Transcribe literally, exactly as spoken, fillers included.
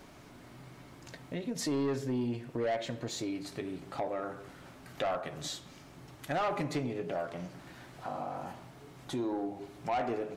And you can see as the reaction proceeds, the color darkens. And that'll continue to darken uh, to, well, I did it